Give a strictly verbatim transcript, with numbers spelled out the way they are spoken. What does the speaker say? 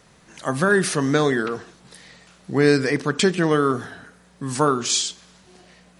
are very familiar with a particular verse